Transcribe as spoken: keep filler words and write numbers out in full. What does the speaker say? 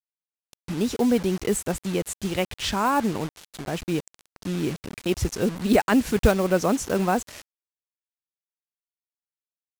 nicht unbedingt ist, dass die jetzt direkt schaden und zum Beispiel die den Krebs jetzt irgendwie anfüttern oder sonst irgendwas,